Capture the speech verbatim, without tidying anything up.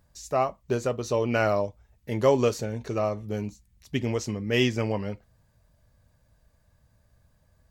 stop this episode now and go listen, because I've been speaking with some amazing women.